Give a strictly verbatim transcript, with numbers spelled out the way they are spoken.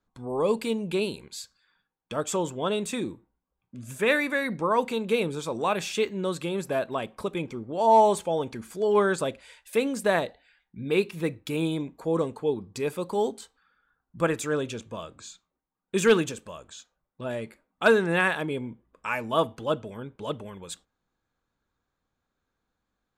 broken games. Dark Souls one and two, very, very broken games. There's a lot of shit in those games that, like, clipping through walls, falling through floors, like, things that make the game, quote-unquote, difficult, but it's really just bugs. It's really just bugs. Like, other than that, I mean, I love Bloodborne. Bloodborne was